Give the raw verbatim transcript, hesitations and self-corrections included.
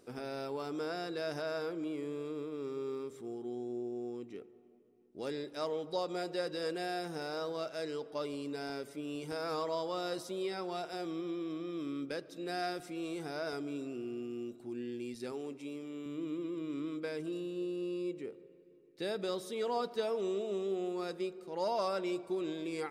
وما لها من فروج والأرض مددناها وألقينا فيها رواسي وأنبتنا فيها من كل زوج بهيج تبصرة وذكرى لكل